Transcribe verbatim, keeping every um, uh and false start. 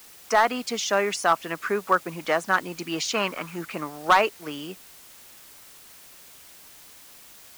Study to show yourself an approved workman who does not need to be ashamed and who can rightly